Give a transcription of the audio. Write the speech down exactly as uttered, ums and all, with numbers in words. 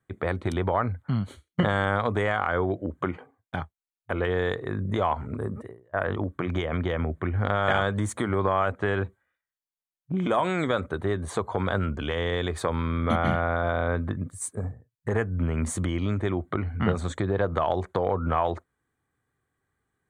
helt til i baren. Mm. eh, og det er jo Opel. Ja. Eller, ja, Opel G M, G M Opel. Eh, ja. De skulle jo da etter lang ventetid, så kom endelig liksom eh, redningsbilen til Opel. Mm. Den som skulle redde alt og ordne alt